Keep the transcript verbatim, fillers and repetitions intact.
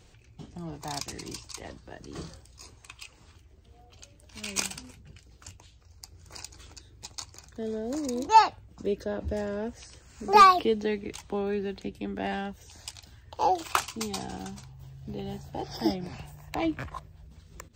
Oh, the battery's dead, buddy. Hello. They got baths. The kids are, boys are taking baths. Yeah. Then it's bedtime. Bye.